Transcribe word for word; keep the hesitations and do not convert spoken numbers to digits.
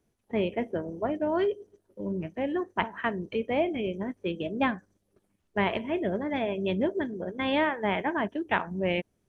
thì cái sự quấy rối những cái lúc bạo hành y tế này nó sẽ giảm dần. Và em thấy nữa đó là nhà nước mình bữa nay á, là rất là chú trọng về